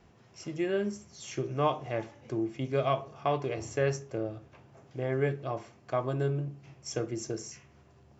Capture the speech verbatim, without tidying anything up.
citizens should not have to figure out how to access the myriad of government services